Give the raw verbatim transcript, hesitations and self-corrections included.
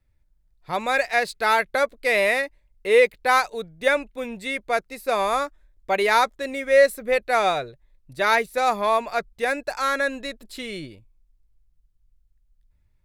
हमर स्टार्टअपकेँ एक टा उद्यम पूँजीपतिसँ पर्याप्त निवेश भेटल जाहिसँ हम अत्यन्त आनन्दित छी।